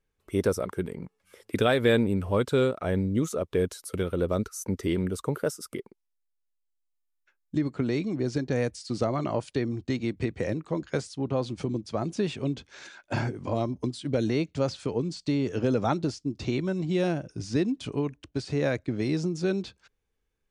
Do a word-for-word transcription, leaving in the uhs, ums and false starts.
Peters ankündigen. Die drei werden Ihnen heute ein News-Update zu den relevantesten Themen des Kongresses geben. Liebe Kollegen, wir sind ja jetzt zusammen auf dem D G P P N-Kongress zwanzig fünfundzwanzig und äh, haben uns überlegt, was für uns die relevantesten Themen hier sind und bisher gewesen sind.